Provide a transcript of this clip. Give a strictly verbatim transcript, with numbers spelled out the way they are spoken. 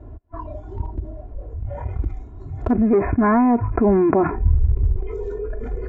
Подвесная тумба.